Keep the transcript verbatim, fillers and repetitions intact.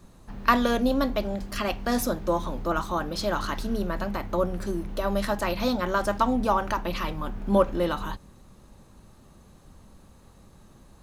alert นี่มันเป็นคาแรคเตอร์ส่วนตัวของตัวละครไม่ใช่หรอคะที่มีมาตั้งแต่ต้นคือแก้วไม่เข้าใจถ้าอย่างนั้นเราจะต้องย้อนกลับไปถ่ายหมดหมดเลยเหรอคะ